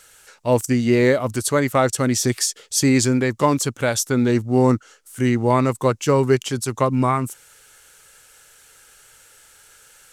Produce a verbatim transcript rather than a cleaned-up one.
of the year, of the twenty-five twenty-six season. They've gone to Preston. They've won three one. I've got Joe Richards. I've got Martin